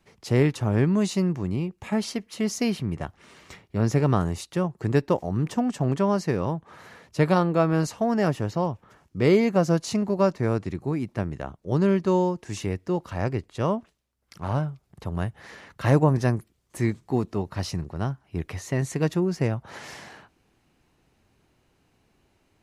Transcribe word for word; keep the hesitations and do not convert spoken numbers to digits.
제일 젊으신 분이 팔십칠 세이십니다. 연세가 많으시죠? 근데 또 엄청 정정하세요. 제가 안 가면 서운해하셔서 매일 가서 친구가 되어드리고 있답니다. 오늘도 두 시에 또 가야겠죠? 아, 정말 가요광장 듣고 또 가시는구나. 이렇게 센스가 좋으세요.